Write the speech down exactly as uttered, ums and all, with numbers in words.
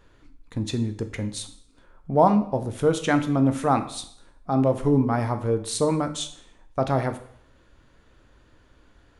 continued the prince. "One of the first gentlemen of France, and of whom I have heard so much that I have